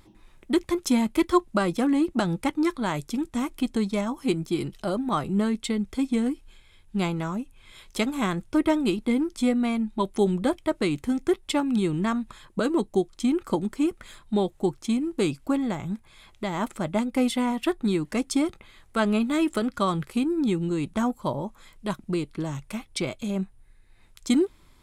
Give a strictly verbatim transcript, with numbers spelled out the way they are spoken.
Đức Thánh Cha kết thúc bài giáo lý bằng cách nhắc lại chứng tác Kitô giáo hiện diện ở mọi nơi trên thế giới. Ngài nói, chẳng hạn tôi đang nghĩ đến Yemen, một vùng đất đã bị thương tích trong nhiều năm bởi một cuộc chiến khủng khiếp, một cuộc chiến bị quên lãng, đã và đang gây ra rất nhiều cái chết, và ngày nay vẫn còn khiến nhiều người đau khổ, đặc biệt là các trẻ em. Chính